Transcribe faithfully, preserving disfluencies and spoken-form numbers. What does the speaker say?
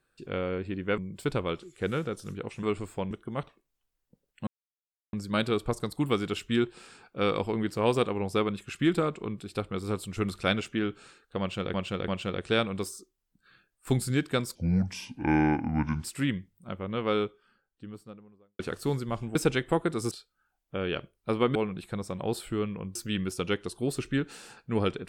ich äh, hier die Werbung Twitterwald kenne. Da hat sie nämlich auch schon Wölfe von mitgemacht. Und sie meinte, das passt ganz gut, weil sie das Spiel äh, auch irgendwie zu Hause hat, aber noch selber nicht gespielt hat. Und ich dachte mir, das ist halt so ein schönes kleines Spiel, kann man schnell, kann man schnell, kann man schnell erklären. Und das funktioniert ganz gut äh, über den Stream einfach, ne? Weil die müssen dann immer nur sagen, welche Aktionen sie machen. Mister Jack Pocket, das ist, äh, ja, also bei mir und ich kann das dann ausführen und es ist wie Mister Jack das große Spiel, nur halt